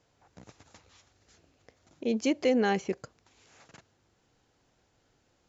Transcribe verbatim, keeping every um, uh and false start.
иди ты нафиг